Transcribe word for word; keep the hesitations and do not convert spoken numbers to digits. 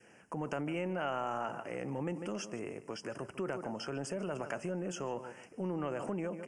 como también a, en momentos de, pues, de ruptura, como suelen ser las vacaciones o un uno de junio,